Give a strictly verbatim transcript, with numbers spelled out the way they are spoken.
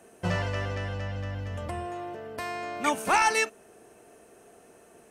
Não fale.